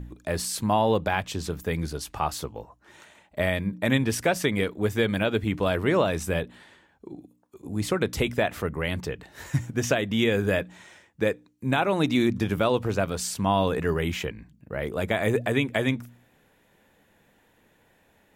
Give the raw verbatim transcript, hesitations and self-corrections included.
as small a batches of things as possible. And and in discussing it with them and other people, I realized that we sort of take that for granted. This idea that that not only do you, the developers have a small iteration, right? Like I, I think I think